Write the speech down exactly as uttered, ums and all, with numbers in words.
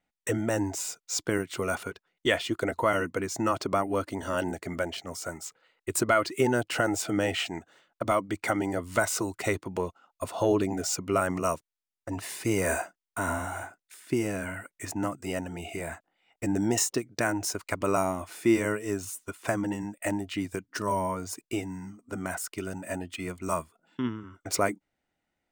immense spiritual effort. Yes, you can acquire it, but it's not about working hard in a conventional sense. It's about inner transformation, about becoming a vessel capable of holding the sublime love. And fear, ah, fear is not the enemy here. In the mystic dance of Kabbalah, fear is the feminine energy that draws in the masculine energy of love. Hmm. It's like